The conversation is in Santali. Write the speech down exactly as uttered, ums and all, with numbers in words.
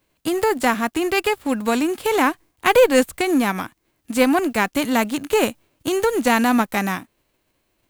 ᱤᱧ ᱫᱚ ᱡᱟᱦᱟᱸᱛᱤᱱ ᱨᱮᱜᱮ ᱯᱷᱩᱴᱵᱚᱞᱤᱧ ᱠᱷᱮᱞᱟ ᱟᱹᱰᱤ ᱨᱟᱹᱥᱠᱟᱹᱧ ᱧᱟᱢᱟ, ᱡᱮᱢᱚᱱ ᱜᱟᱛᱮᱜ ᱞᱟᱹᱜᱤᱫ ᱜᱮ ᱤᱧ ᱫᱩᱧ ᱡᱟᱱᱟᱢ ᱟᱠᱟᱱᱟ ᱾